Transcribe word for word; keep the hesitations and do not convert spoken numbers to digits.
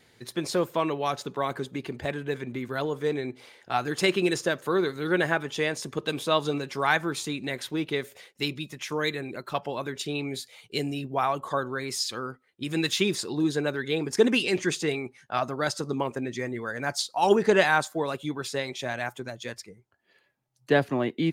It's been so fun to watch the Broncos be competitive and be relevant, and uh, they're taking it a step further. They're going to have a chance to put themselves in the driver's seat next week if they beat Detroit and a couple other teams in the wild card race, or even the Chiefs lose another game. It's going to be interesting uh, the rest of the month into January, and that's all we could have asked for, like you were saying, Chad, after that Jets game. Definitely.